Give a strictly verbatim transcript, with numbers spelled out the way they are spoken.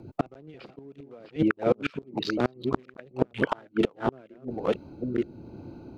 abanyeshuri bagiye ku ishuri bisanzwe ariko ntihagire umwarimu wari